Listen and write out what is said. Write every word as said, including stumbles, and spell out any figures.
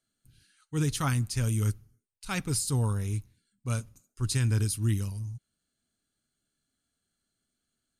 where they try and tell you a type of story, but pretend that it's real.